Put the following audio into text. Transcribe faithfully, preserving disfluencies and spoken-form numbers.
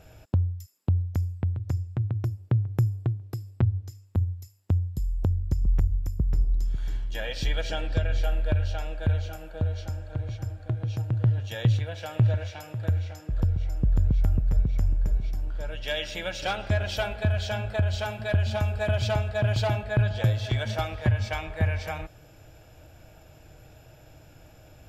Jai Shiva Shankara Shankara Shankara Shankara Shankara Shankara Shankara Jai Shiva Shankara Shankara Shankara Shankara Shankara Shankara Shankara Jai Shiva Shankara Shankara Shankara Shankara Shankara Shankara Shankara Jai Shiva Shankara Shankara Shankara